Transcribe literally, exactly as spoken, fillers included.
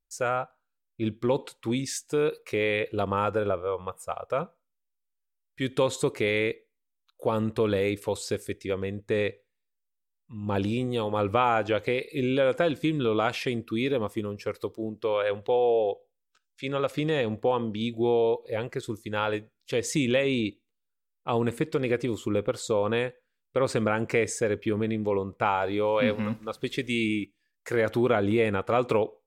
il plot twist che la madre l'aveva ammazzata, piuttosto che quanto lei fosse effettivamente maligna o malvagia, che in realtà il film lo lascia intuire, ma fino a un certo punto è un po'... fino alla fine è un po' ambiguo, e anche sul finale, cioè sì, lei ha un effetto negativo sulle persone, però sembra anche essere più o meno involontario, è mm-hmm. una, una specie di creatura aliena. Tra l'altro